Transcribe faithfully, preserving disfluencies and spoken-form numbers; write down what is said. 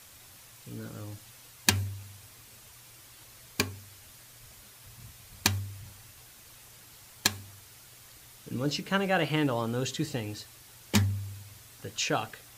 No. And once you kind of got a handle on those two things, the chuck